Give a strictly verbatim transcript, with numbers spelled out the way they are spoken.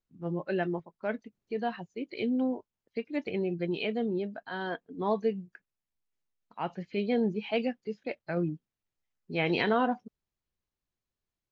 بم- لما فكرت كده حسيت انه فكرة ان البني ادم يبقى ناضج عاطفيا دي حاجة بتفرق قوي. يعني انا اعرف